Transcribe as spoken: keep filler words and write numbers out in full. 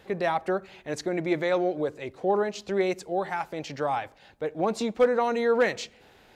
adapter, and it's going to be available with a quarter inch, three eighths, or half inch drive. But once you put it onto your wrench,